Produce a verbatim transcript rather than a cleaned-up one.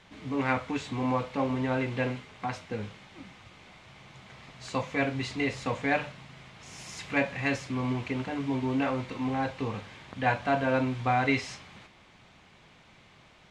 menghapus, memotong, menyalin, dan paste. Software bisnis. Software spreadsheet memungkinkan pengguna untuk mengatur data dalam baris